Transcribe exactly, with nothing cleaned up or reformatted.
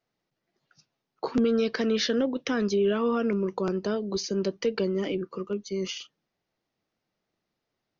Kumenyekanisha no gutangiriraho hano mu Rwanda, gusa ndateganya ibikorwa byinshi.